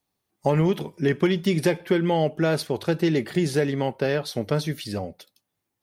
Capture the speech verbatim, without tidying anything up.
En outre, les politiques actuellement en place pour traiter les crises alimentaires sont insuffisantes.